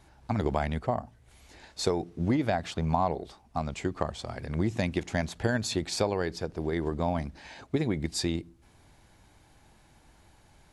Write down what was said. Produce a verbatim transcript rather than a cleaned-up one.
I'm going to go buy a new car. So we've actually modeled on the TrueCar side, and we think if transparency accelerates at the way we're going, we think we could see